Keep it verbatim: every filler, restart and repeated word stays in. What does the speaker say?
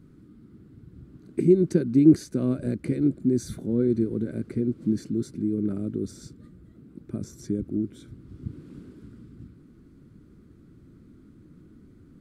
Hinterdings da Erkenntnisfreude oder Erkenntnislust Leonardos passt sehr gut.